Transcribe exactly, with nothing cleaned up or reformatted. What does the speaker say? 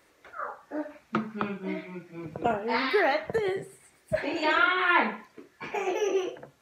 I regret this. Leon!